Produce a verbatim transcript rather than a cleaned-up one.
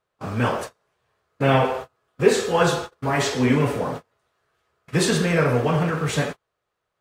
uh, melt. Now, this was my school uniform. This is made out of a one hundred percent